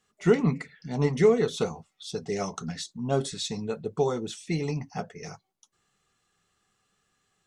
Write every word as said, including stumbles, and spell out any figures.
"Drink and enjoy yourself," said the alchemist, noticing that the boy was feeling happier.